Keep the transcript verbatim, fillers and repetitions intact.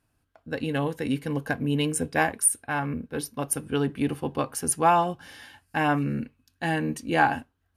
that, you know, that you can look at meanings of decks. Um, there's lots of really beautiful books as well. Um, and yeah,